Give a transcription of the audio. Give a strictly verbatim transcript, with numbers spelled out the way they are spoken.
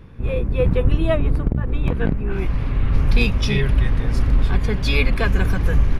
ये ये जंगली है, ये सूखा नहीं है सर्दियों में। ठीक चीड़ कहते हैं। अच्छा चीड़ का दरख्त है।